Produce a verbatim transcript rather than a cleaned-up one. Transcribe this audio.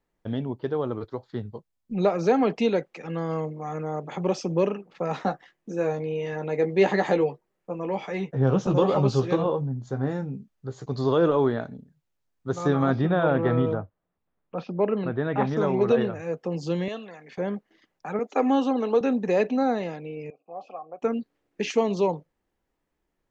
كمان وكده، ولا بتروح فين بقى؟ لا زي ما قلت لك، انا انا بحب راس البر. ف زي- يعني انا جنبي حاجه حلوه، فانا اروح ايه؟ هي راس فانا البر اروح انا ابص غيرها. زرتها من زمان بس كنت صغير قوي يعني. لا بس لا، راس مدينة البر جميلة. راس البر من مدينة احسن جميلة المدن ورايقة. آه، تنظيميا، يعني فاهم. عارف انت معظم المدن بتاعتنا يعني في مصر عامه مفيش فيها نظام.